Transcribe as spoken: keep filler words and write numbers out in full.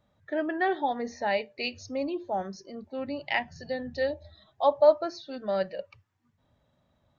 Criminal homicide takes many forms including accidental or purposeful murder.